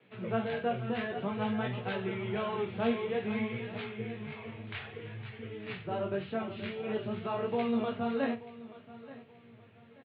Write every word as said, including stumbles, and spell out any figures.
زده دست تو نمک علی یا سیدی، ضرب شمشیر تو ضرب المثل.